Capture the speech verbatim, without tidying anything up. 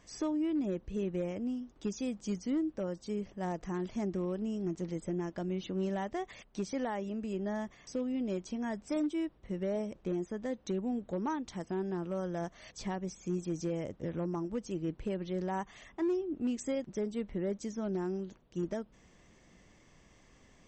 所有的配备呢，其实基准导致啦，谈很多呢，我这里在那个没注意啦的，其实啦，因为呢，所有的情啊，证据配备电视的这种国漫查上那落了，差别是这些罗忙不几个配备啦，安尼 mix 证据配备制作能记得。